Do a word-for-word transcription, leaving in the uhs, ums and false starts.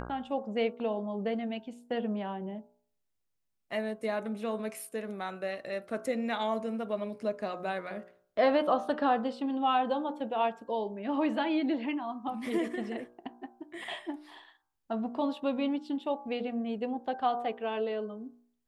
Gerçekten çok zevkli olmalı. Denemek isterim yani. Evet, yardımcı olmak isterim ben de. E, patenini aldığında bana mutlaka haber ver. Evet, aslında kardeşimin vardı ama tabii artık olmuyor. O yüzden yenilerini almam gerekecek. Bu konuşma benim için çok verimliydi. Mutlaka tekrarlayalım.